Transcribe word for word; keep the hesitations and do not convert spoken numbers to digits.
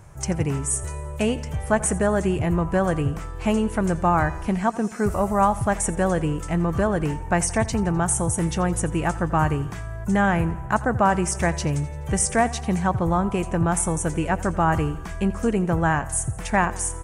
activities. eight. Flexibility and mobility. Hanging from the bar can help improve overall flexibility and mobility by stretching the muscles and joints of the upper body. nine. Upper body stretching. The stretch can help elongate the muscles of the upper body, including the lats, traps,